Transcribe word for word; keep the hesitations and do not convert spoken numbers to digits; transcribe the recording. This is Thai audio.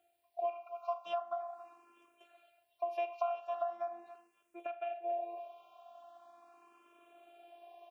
คนเขาเตรียมมาเขาเซ็นไฟอะไรกันมีแต่แปดโมง